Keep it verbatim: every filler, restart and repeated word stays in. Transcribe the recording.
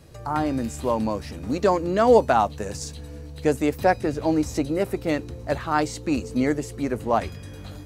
I am in slow motion. We don't know about this because the effect is only significant at high speeds, near the speed of light.